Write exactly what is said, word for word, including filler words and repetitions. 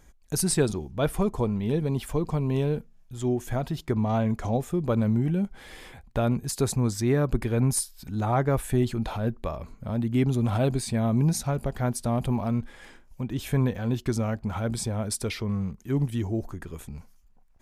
Es ist ja so, bei Vollkornmehl, wenn ich Vollkornmehl so fertig gemahlen kaufe bei einer Mühle, dann ist das nur sehr begrenzt lagerfähig und haltbar. Ja, die geben so ein halbes Jahr Mindesthaltbarkeitsdatum an und ich finde ehrlich gesagt, ein halbes Jahr ist da schon irgendwie hochgegriffen.